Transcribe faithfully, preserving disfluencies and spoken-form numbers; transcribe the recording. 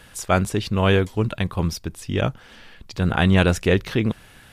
zwanzig neue Grundeinkommensbezieher, die dann ein Jahr das Geld kriegen.